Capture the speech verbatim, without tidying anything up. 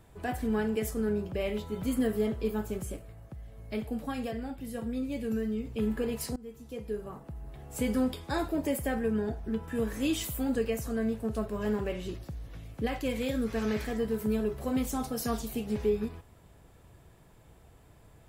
patrimoine gastronomique belge des dix-neuvième et vingtième siècles. Elle comprend également plusieurs milliers de menus et une collection d'étiquettes de vin. C'est donc incontestablement le plus riche fonds de gastronomie contemporaine en Belgique. L'acquérir nous permettrait de devenir le premier centre scientifique du pays